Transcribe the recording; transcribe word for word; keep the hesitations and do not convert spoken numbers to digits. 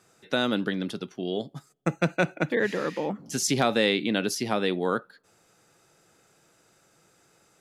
them and bring them to the pool. They're adorable. To see how they, you know, to see how they work.